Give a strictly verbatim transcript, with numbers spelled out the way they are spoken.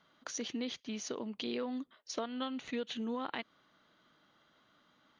sich nicht diese Umgehung, sondern führte nur ein